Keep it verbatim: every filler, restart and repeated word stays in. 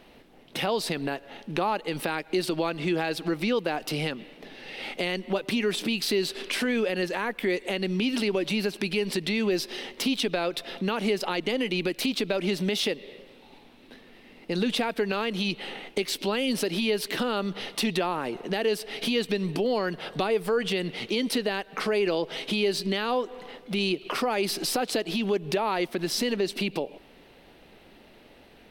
tells him that God, in fact, is the one who has revealed that to him. And what Peter speaks is true and is accurate. And immediately what Jesus begins to do is teach about not his identity, but teach about his mission. In Luke chapter nine, he explains that he has come to die. That is, he has been born by a virgin into that cradle. He is now the Christ, such that he would die for the sin of his people.